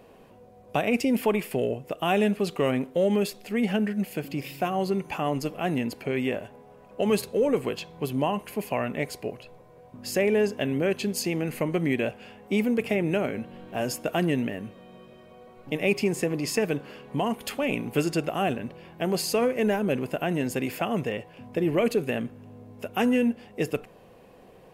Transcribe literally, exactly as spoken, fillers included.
By eighteen forty-four, the island was growing almost three hundred fifty thousand pounds of onions per year, almost all of which was marked for foreign export. Sailors and merchant seamen from Bermuda even became known as the Onion Men. In eighteen seventy-seven, Mark Twain visited the island and was so enamored with the onions that he found there that he wrote of them, "The onion is the